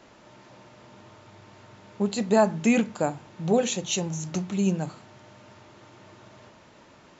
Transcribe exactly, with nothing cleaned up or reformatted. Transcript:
у тебя дырка больше чем в дуплинах